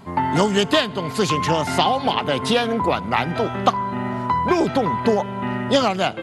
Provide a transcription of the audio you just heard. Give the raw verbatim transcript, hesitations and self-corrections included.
由于电动自行车扫码的监管难度大，漏洞多，因而呢。